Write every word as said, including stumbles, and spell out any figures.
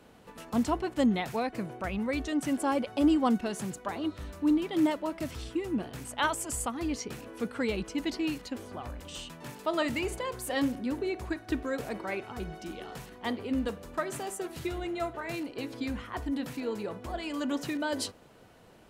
On top of the network of brain regions inside any one person's brain, we need a network of humans, our society, for creativity to flourish. Follow these steps and you'll be equipped to brew a great idea. And in the process of fueling your brain, if you happen to fuel your body a little too much,